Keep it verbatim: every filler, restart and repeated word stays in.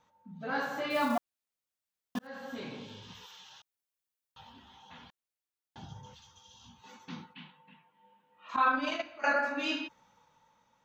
दृश्य या दृश्य हमें पृथ्वी